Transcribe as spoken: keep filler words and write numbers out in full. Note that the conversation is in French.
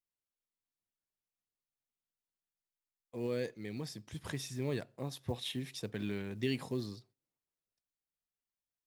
Ouais, mais moi, c'est plus précisément, il y a un sportif qui s'appelle euh, Derrick Rose.